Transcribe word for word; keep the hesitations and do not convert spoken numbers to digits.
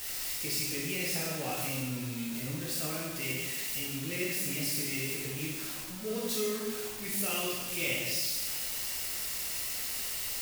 que si pedías agua en, en un restaurante en inglés tenías que pedir water without gas.